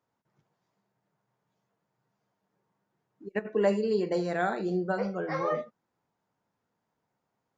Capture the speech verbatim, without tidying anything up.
இறப்புலகில் இடையறா இன்பங் கொள்வோம்.